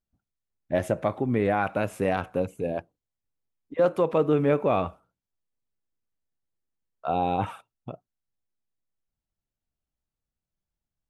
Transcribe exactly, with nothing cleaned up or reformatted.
Essa é pra comer. Ah, tá certo, tá certo. E a tua pra dormir é qual? Ah,